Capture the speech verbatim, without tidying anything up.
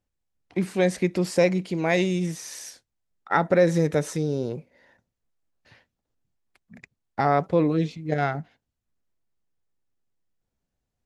influência que tu segue que mais apresenta, assim, a apologia.